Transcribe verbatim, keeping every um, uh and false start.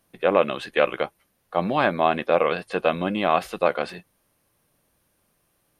jalanõusid jalga. Ka moemaanid arvasid seda mõni aasta tagasi.